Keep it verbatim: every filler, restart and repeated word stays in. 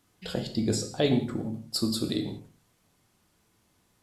trächtiges Eigentum zuzulegen.